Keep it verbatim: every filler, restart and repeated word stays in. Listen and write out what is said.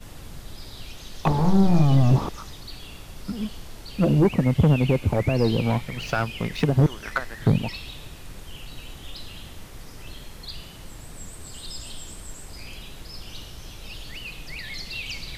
哦，那有可能碰上那些朝拜的人吗？什么三不？现在还有人干这种吗？